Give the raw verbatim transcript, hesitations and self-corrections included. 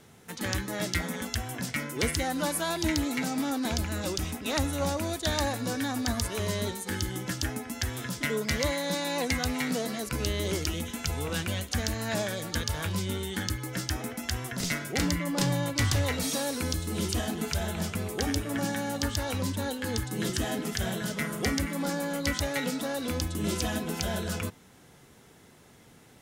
Wesiano sami nina mona hawe ngenzo wa utando na mazenzi Lungenza ngimbe neskwele Uwa ngiyakthanda talina Umuntu makushayela umthaluthi Ngithanda uhlala bo Umuntu makushayela umthaluthi Ngithanda uhlala bo Umuntu makushayela umthaluthi Ngithanda uhlala bo